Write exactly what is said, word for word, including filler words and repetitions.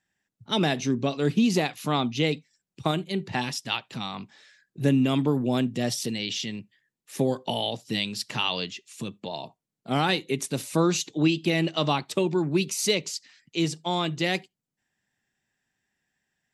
I'm at Drew Butler. He's at From Jake. punt and pass dot com, the number one destination for all things college football. All right, it's the first weekend of October. Week six is on deck.